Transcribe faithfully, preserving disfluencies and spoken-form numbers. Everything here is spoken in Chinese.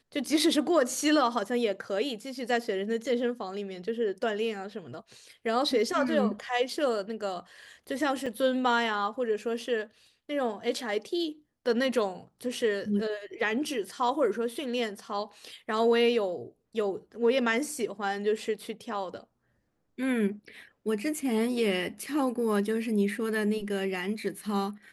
就即使是过期了，好像也可以继续在学生的健身房里面就是锻炼啊什么的。然后学校就有嗯开设那个，就像是尊巴呀，或者说是那种 H I I T 的那种，就是呃嗯燃脂操或者说训练操。然后我也有有，我也蛮喜欢就是去跳的。嗯，我之前也跳过，就是你说的那个燃脂操，